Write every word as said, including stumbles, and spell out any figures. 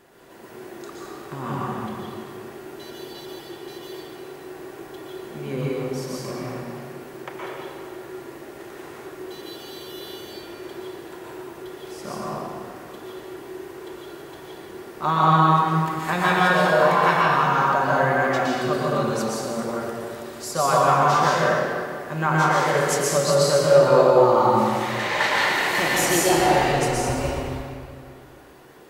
Um, I'm not sure, I haven't done energy cooking this before, so I'm not sure. I'm not sure if it's supposed to go, um, can't see that.